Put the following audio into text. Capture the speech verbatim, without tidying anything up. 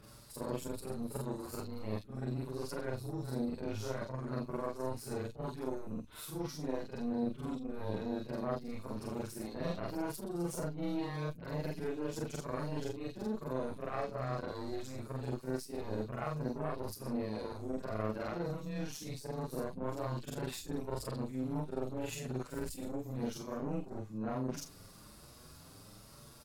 społeczność internetowych uzasadnienie. W pozostawiać złudzeń, że organ prowadzący odjął słusznie ten trudny temat i kontrowersyjny, natomiast uzasadnienie daje takie wewnętrzne przekonanie, że nie tylko prawda, jeżeli chodzi o kwestie prawne, była po stronie wójta rady, ale również i z tego, co można odczytać w tym postanowieniu, to odnosi się do kwestii również warunków nauczania.